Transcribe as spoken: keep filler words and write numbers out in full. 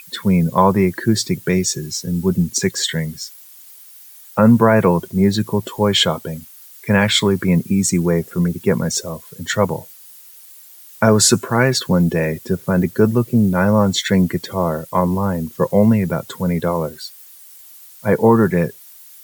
between all the acoustic basses and wooden six-strings. Unbridled musical toy shopping can actually be an easy way for me to get myself in trouble. I was surprised one day to find a good-looking nylon string guitar online for only about twenty dollars. I ordered it